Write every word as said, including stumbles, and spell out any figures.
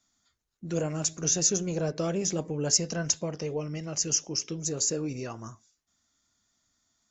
Durant els processos migratoris, la població transporta igualment els seus costums i el seu idioma.